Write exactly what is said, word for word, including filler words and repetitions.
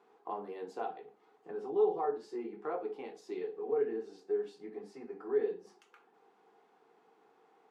on the inside. And it's a little hard to see. You probably can't see it, but what it is is there's you can see the grids